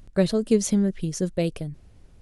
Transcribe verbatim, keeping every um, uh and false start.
Gretel gives him a piece of bacon.